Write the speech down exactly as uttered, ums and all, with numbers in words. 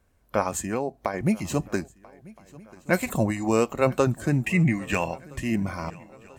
กล่าวซีโร่ไปไม่กี่ช่วงตึกแนวคิดของ วีเวิร์ค เริ่มต้นขึ้นที่นิวยอร์กที่มหา